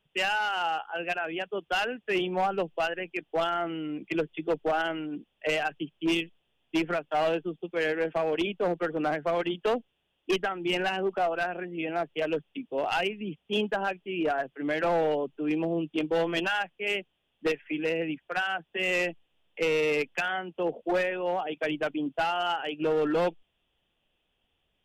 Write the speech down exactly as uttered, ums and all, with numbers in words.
sea algarabía total, pedimos a los padres que puedan, que los chicos puedan eh, asistir disfrazados de sus superhéroes favoritos o personajes favoritos, y también las educadoras reciben así a los chicos. Hay distintas actividades. Primero tuvimos un tiempo de homenaje, desfiles de disfraces, eh, canto, juegos, hay carita pintada, hay globo loco.